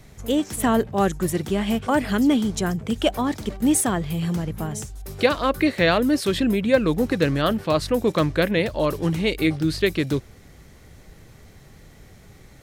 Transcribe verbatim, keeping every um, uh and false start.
एक साल और गुजर गया है और हम नहीं जानते कि और कितने साल हैं हमारे पास। क्या आपके ख्याल में सोशल मीडिया लोगों के दरमियान फासलों को कम करने और उन्हें एक दूसरे के दुख